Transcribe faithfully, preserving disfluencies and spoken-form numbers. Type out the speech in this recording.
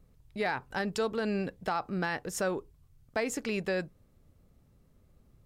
Yeah, and Dublin, that meant... So basically the